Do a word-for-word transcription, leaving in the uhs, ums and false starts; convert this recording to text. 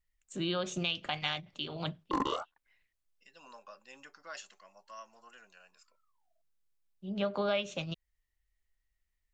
通用しないかなって思ってて。え、でもなんか電力会社とかまた戻れるんじゃないんですか？電力会社ね。